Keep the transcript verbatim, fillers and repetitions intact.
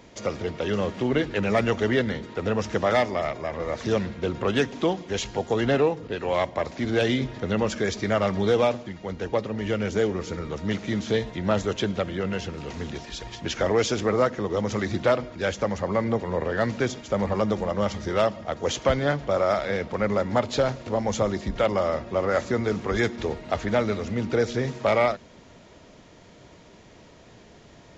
Hasta el treinta y uno de octubre. En el año que viene tendremos que pagar la, la redacción del proyecto, que es poco dinero, pero a partir de ahí tendremos que destinar al Mudévar cincuenta y cuatro millones de euros en el dos mil quince y más de ochenta millones en el dos mil dieciséis. Viscarrués es verdad que lo que vamos a licitar, ya estamos hablando con los regantes, estamos hablando con la nueva sociedad Aquaespaña para eh, ponerla en marcha. Vamos a licitar la, la redacción del proyecto a final de dos mil trece para